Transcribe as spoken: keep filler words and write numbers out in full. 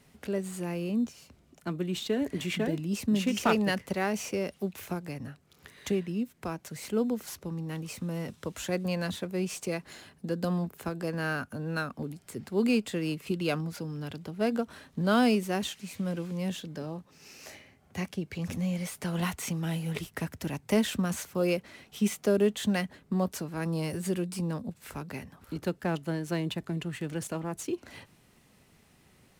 Kles zajęć. A byliście dzisiaj? Byliśmy dzisiaj, dzisiaj na trasie Upfagena, czyli w Pałacu Ślubów. Wspominaliśmy poprzednie nasze wyjście do domu Upfagena na ulicy Długiej, czyli filia Muzeum Narodowego. No i zaszliśmy również do takiej pięknej restauracji Majolika, która też ma swoje historyczne mocowanie z rodziną Upfagenów. I to każde zajęcia kończą się w restauracji?